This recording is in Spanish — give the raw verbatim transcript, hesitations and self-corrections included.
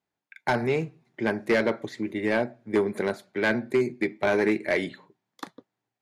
Anne plantea la posibilidad de un trasplante de padre a hijo.